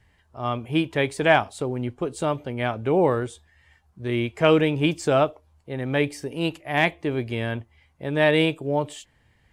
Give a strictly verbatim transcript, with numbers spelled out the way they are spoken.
um, heat takes it out. So when you put something outdoors, the coating heats up and it makes the ink active again, and that ink wants